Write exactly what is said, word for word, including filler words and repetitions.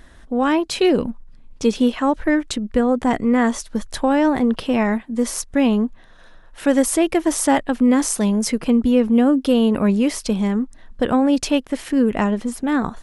Why, too, did he help her to build that nest with toil and care this spring, for the sake of a set of nestlings who can be of no gain or use to him, but only take the food out of his mouth?